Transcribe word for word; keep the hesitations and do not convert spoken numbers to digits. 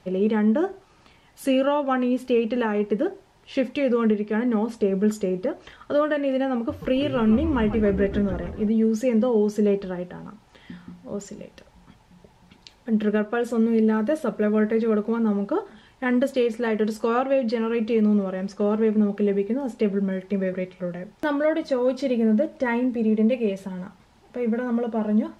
ഈ രണ്ട് zero one ഈ സ്റ്റേറ്റിലായിട്ട് ഇത് ഷിഫ്റ്റ് ചെയ്തുകൊണ്ടിരിക്കുകയാണ്, നോ സ്റ്റേബിൾ സ്റ്റേറ്റ്. അതുകൊണ്ട് തന്നെ ഇതിനെ നമുക്ക് ഫ്രീ റണ്ണിങ് മൾട്ടി വൈബ്രേറ്റർ എന്ന് പറയാം. ഇത് യൂസ് ചെയ്യുന്നത് ഓസിലേറ്റർ ആയിട്ടാണ്. ഓസിലേറ്റർ ട്രിഗർ പൾസ് ഒന്നും ഇല്ലാതെ സപ്ലൈ വോൾട്ടേജ് കൊടുക്കുമ്പോൾ നമുക്ക് രണ്ട് സ്റ്റേറ്റ്സിലായിട്ട് ഒരു സ്ക്വയർ വേവ് ജനറേറ്റ് ചെയ്യുന്നു എന്ന് പറയാം. സ്ക്വയർ വേവ് നമുക്ക് ലഭിക്കുന്നു സ്റ്റേബിൾ മൾട്ടി വൈബ്രേറ്ററിലൂടെ. നമ്മളോട് ചോദിച്ചിരിക്കുന്നത് ടൈം പീരീഡിന്റെ കേസാണ്. അപ്പോൾ ഇവിടെ നമ്മൾ പറഞ്ഞു